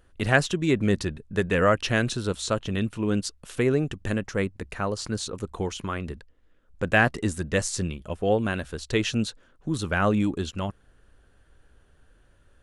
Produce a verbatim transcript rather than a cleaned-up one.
It has to be admitted that there are chances of such an influence failing to penetrate the callousness of the coarse-minded, but that is the destiny of all manifestations whose value is not